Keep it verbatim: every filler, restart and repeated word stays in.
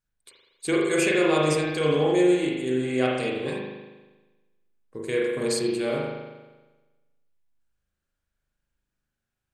Se eu, eu chegando lá dizendo teu nome, ele, ele atende, né? Porque é conhecido já.